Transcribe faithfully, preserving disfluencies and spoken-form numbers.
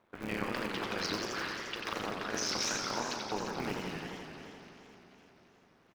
Numéro du réseau quatre-vingt-treize cent cinquante au Mille.